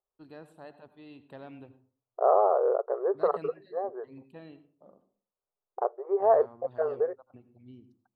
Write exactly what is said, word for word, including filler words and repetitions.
الجهاز ساعتها فيه الكلام ده. اه كان لسه لا ما كان طلعش نازل. كان كان آه، قبليها آه، الفيفا هي كان بيريز. زمن جميل.